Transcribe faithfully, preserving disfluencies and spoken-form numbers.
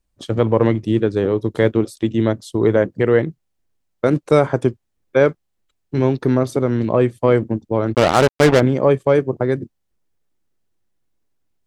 شغال برامج جديدة زي الأوتوكاد وال ثري دي ماكس وإلى آخره يعني. فأنت هتبدأ ممكن مثلا من اي خمسة وانت طالع. انت عارف طيب يعني ايه اي خمسة والحاجات دي؟